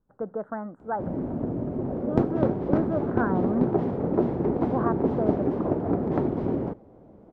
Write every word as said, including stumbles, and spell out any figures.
the difference, like, is it, is it kind to have to say a difficult thing?